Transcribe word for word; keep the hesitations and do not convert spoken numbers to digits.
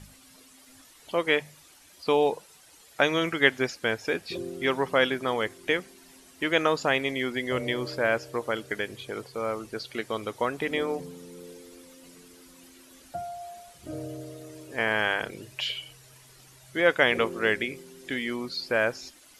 Okay, so I'm going to get this message. Your profile is now active. You can now sign in using your new S A S profile credentials. So I will just click on the continue. And we are kind of ready to use S A S